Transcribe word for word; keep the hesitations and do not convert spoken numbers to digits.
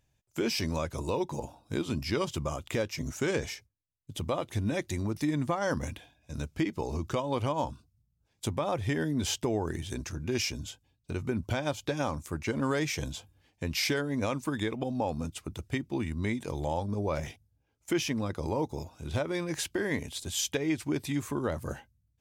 Fishing like a local isn't just about catching fish. It's about connecting with the environment and the people who call it home. It's about hearing the stories and traditions that have been passed down for generations and sharing unforgettable moments with the people you meet along the way. Fishing like a local is having an experience that stays with you forever.